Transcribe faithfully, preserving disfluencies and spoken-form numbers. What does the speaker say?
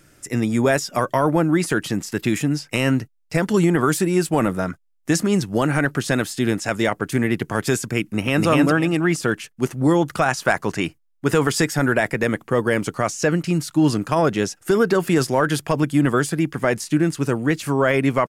In the U S are R one research institutions, and Temple University is one of them. This means one hundred percent of students have the opportunity to participate in hands-on hands- learning and research with world-class faculty. With over six hundred academic programs across seventeen schools and colleges, Philadelphia's largest public university provides students with a rich variety of opportunities